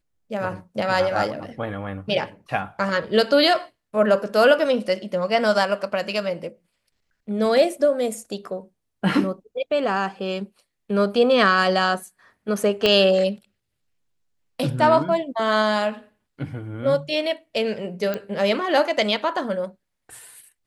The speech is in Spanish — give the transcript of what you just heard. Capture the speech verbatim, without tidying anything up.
Ya va, ya va, ya va, ya va. Bueno, bueno. Mira, Chao. ajá, lo tuyo, por lo que todo lo que me dijiste, y tengo que anotarlo que prácticamente, no es doméstico, no tiene pelaje, no tiene alas, no sé qué, está bajo Ujú, el mar, ujú. no tiene, em, yo, habíamos hablado que tenía patas o no.